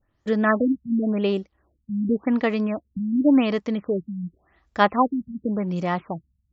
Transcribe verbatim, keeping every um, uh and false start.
ഒരു നടൻ എന്ന നിലയിൽ ഓഡിഷൻ കഴിഞ്ഞ് ഏറെ നേരത്തിനു ശേഷം കഥാപാത്രത്തിന്റെ നിരാശ